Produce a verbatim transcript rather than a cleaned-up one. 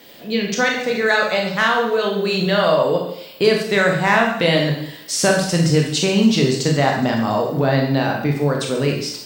you know, trying to figure out, and how will we know if there have been substantive changes to that memo when uh, before it's released?